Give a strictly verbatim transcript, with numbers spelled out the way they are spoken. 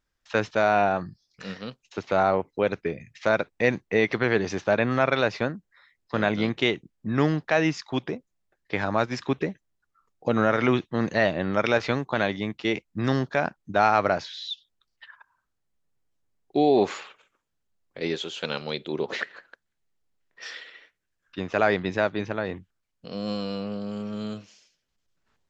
Esta está, Ujú. esta está fuerte. Estar en, eh, ¿qué prefieres? ¿Estar en una relación con alguien Ujú. que nunca discute, que jamás discute, o en una, relu- un- eh, en una relación con alguien que nunca da abrazos? Uf, ey, eso suena muy duro. Piénsala bien, piénsala, piénsala bien. Mm,